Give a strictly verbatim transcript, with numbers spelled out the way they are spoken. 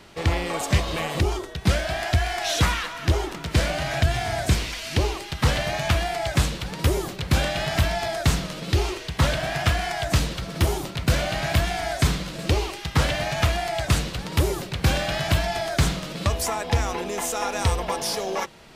Upside down and inside out, I'm about to show up.